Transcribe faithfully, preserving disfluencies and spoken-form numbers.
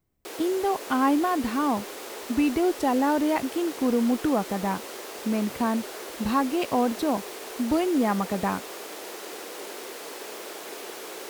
ᱤᱧ ᱫᱚ ᱟᱭᱢᱟ ᱫᱷᱟᱣ ᱵᱤᱰᱟᱹᱣ ᱪᱟᱞᱟᱣ ᱨᱮᱭᱟᱜ ᱜᱤᱧ ᱠᱩᱨᱩᱢᱩᱴᱩ ᱟᱠᱟᱫᱟ, ᱢᱮᱱᱠᱷᱟᱱ ᱵᱷᱟᱜᱮ ᱚᱨᱡᱚ ᱵᱟᱹᱧ ᱧᱟᱢ ᱟᱠᱟᱫᱟ ᱾